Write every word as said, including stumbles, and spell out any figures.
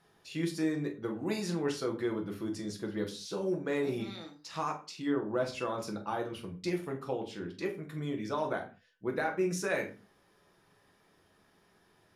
Houston, the reason we're so good with the food scene is because we have so many mm-hmm. top-tier restaurants and items from different cultures, different communities, all that. With that being said,